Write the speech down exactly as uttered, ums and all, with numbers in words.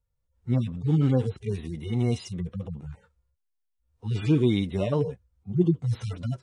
необдуманное воспроизведение себе подобных. Лживые идеалы будут насаждаться